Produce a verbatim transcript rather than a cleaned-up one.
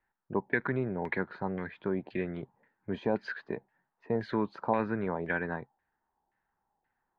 ろっぴゃくにんのお客さんの一息切れに、蒸し暑くて、扇子を使わずにはいられない。